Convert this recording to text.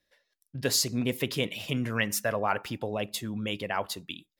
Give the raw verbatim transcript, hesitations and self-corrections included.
the significant hindrance that a lot of people like to make it out to be.